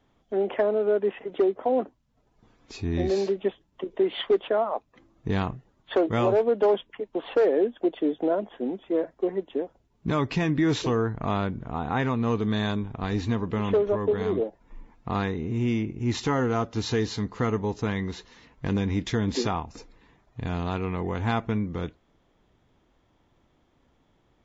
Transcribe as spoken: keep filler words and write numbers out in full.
And in Canada, they say Jay Cohen. Jeez. And then they just they switch off. Yeah. So well, whatever those people says, which is nonsense, yeah, go ahead, Jeff. No, Ken Buesler, uh, I don't know the man. Uh, he's never been he on the program. Uh, he he started out to say some credible things, and then he turned yeah. south. And I don't know what happened, but